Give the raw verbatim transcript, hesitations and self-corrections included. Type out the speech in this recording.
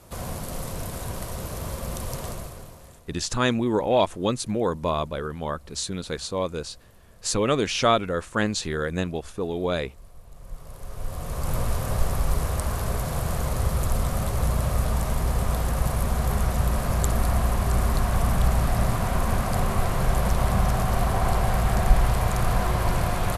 "It is time we were off once more, Bob," I remarked as soon as I saw this. "So another shot at our friends here, and then we'll fill away."